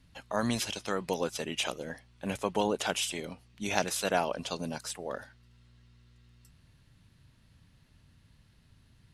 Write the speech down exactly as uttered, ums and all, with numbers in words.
Armies had to throw bullets at each other, and if a bullet touched you, you had to sit out until the next war.